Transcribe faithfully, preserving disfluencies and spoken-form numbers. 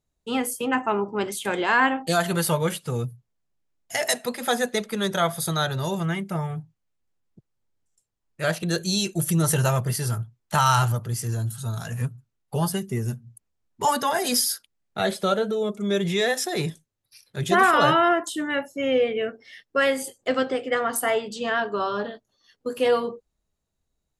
assim, na forma como eles te olharam? Eu acho que o pessoal gostou. É, é porque fazia tempo que não entrava funcionário novo, né? Então, eu acho que. E o financeiro tava precisando. Tava precisando de funcionário, viu? Com certeza. Bom, então é isso. A história do meu primeiro dia é essa aí. É o dia do filé. Tá ótimo, meu filho. Pois eu vou ter que dar uma saidinha agora, porque eu